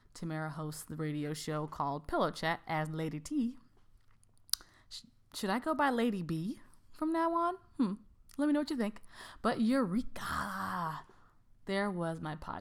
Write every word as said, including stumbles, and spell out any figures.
Tamara hosts the radio show called Pillow Chat as Lady T. Sh- should I go by Lady B from now on? Hmm. Let me know what you think. But Eureka! There was my podcast.